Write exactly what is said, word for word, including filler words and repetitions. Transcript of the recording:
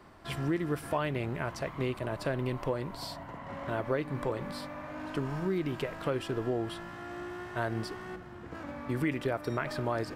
just really refining our technique and our turning in points and our braking points to really get close to the walls. And you really do have to maximize